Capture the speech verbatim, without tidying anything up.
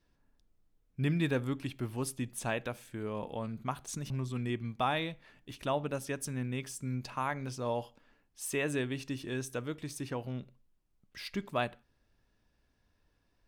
Nimm dir da wirklich bewusst die Zeit dafür und mach das nicht nur so nebenbei. Ich glaube, dass jetzt in den nächsten Tagen das auch sehr, sehr wichtig ist, da wirklich sich auch ein Stück weit